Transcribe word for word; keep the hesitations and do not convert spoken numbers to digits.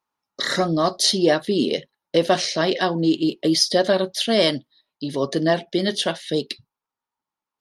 Rhyngot ti a fi, efallai awn ni i eistedd ar y trên i fod yn erbyn y traffig.